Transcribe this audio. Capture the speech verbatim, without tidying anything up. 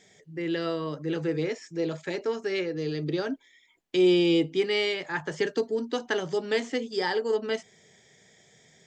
de, lo- de los bebés, de los fetos, de- del embrión, eh, tiene hasta cierto punto, hasta los dos meses y algo, dos meses